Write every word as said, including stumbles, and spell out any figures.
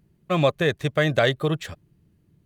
ମତେ ଏଥିପାଇଁ ଦାୟୀ କରୁଛ